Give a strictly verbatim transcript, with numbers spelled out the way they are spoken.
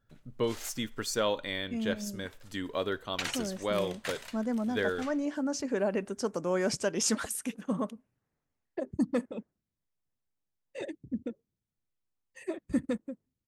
both Steve Purcell and Jeff Smith do other comments as well, but まあでもなんかたまに話振られるとちょっと動揺したりしますけど。